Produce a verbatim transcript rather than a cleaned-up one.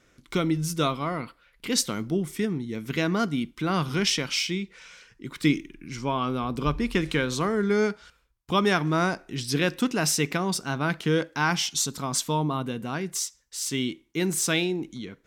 comédie d'horreur. Chris, c'est un beau film. Il y a vraiment des plans recherchés. Écoutez, je vais en, en dropper quelques-uns, là. Premièrement, je dirais toute la séquence avant que Ash se transforme en Deadites. C'est insane. Il y a